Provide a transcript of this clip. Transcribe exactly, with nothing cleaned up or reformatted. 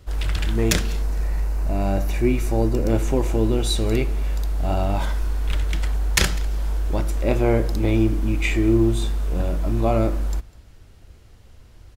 make uh, three folder, uh, four folders. Sorry, uh, whatever name you choose. Uh, I'm gonna